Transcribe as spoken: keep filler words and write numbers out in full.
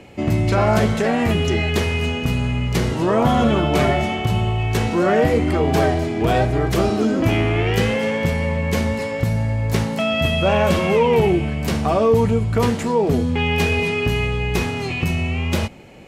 Titanic, runaway, breakaway, weather balloon. That rogue out of control.